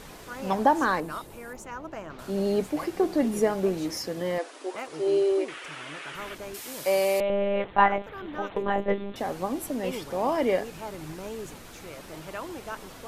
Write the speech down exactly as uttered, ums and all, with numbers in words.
Não dá mais. E por que que eu tô dizendo isso, né? Porque é, parece que quanto mais a gente avança na história,